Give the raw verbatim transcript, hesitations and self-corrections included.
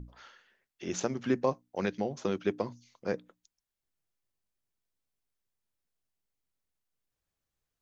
Et ça me plaît pas, honnêtement, ça me plaît pas. Ouais.